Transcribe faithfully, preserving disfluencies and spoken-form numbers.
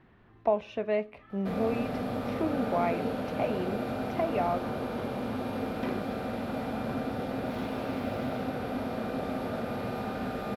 Bolsiefic, Nhwyd, Llwngwair, Teim, Taeog.